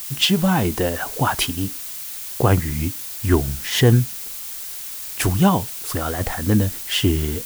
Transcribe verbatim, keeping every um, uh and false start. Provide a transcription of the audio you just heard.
之外的话题，关于永生。主要所要来谈的呢，是